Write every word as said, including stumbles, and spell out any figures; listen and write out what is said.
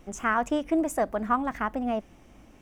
เช้าที่ขึ้นไปเสิร์ฟบนห้องล่ะคะเป็นยังไง